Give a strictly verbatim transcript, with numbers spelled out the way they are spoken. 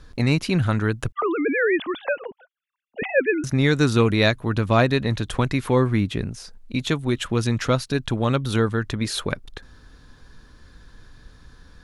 In eighteen hundred, the preliminaries were settled. The heavens near the zodiac were divided into twenty-four regions, each of which was entrusted to one observer to be swept.